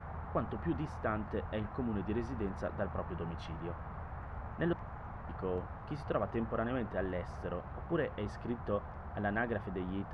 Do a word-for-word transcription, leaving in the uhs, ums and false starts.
quanto più distante è il comune di residenza dal proprio domicilio. Nello specifico, chi si trova temporaneamente all'estero oppure è iscritto all'anagrafe degli